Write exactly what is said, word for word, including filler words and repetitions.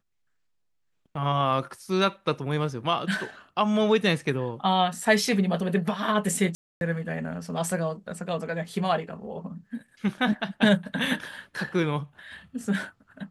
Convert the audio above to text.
ああ、苦痛だったと思いますよ。まあ、ちょっと、あんま覚えてないですけど、ああ、最終日にまとめてバーって成長するみたいな、その朝顔、朝顔とかね、ひまわりがもう。書くの。そう